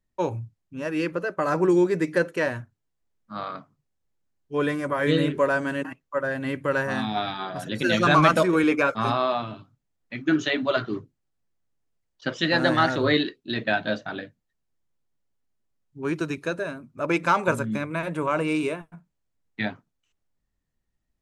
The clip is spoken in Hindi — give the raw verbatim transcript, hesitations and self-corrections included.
ओ यार, ये पता है पढ़ाकू लोगों की दिक्कत क्या है? हाँ। बोलेंगे भाई नहीं ये। पढ़ा है, मैंने नहीं पढ़ा है, नहीं पढ़ा है। और हाँ सबसे लेकिन ज्यादा एग्जाम में तो। मार्क्स भी वही लेके आते हैं। हाँ एकदम सही बोला तू। सबसे ज्यादा हाँ मार्क्स यार, वही लेके आता है साले। वही तो दिक्कत है। अब एक काम कर सकते हैं, हम्म। अपने जुगाड़ यही है। क्या?